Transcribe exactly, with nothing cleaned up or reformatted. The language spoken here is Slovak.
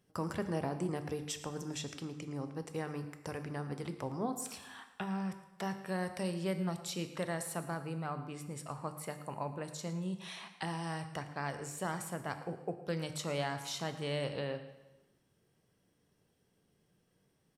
konkrétne rady naprieč, povedzme, všetkými tými odvetviami, ktoré by nám vedeli pomôcť? Uh, tak uh, to je jedno, či teraz sa bavíme o biznis, o hociakom oblečení. Uh, taká zásada uh, úplne, čo ja všade uh,